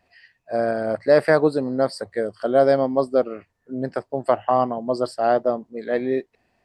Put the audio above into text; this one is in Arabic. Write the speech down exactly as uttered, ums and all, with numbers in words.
آآ تلاقي فيها جزء من نَفْسك كده، تخلّيها دايمًا مصدر إن أنت تكون فرحان أو مصدر سعادة من القليل